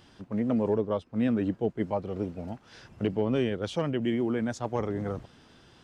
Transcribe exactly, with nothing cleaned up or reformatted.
பண்ணிவிட்டு நம்ம road cross பண்ணி அந்த ஹிப்போ போய் பார்த்துட்டு போனோம். பட் இப்போ வந்து ரெஸ்டாரண்ட் எப்படி இருக்குது, உள்ளே என்ன சாப்பாடு இருக்குங்கிறது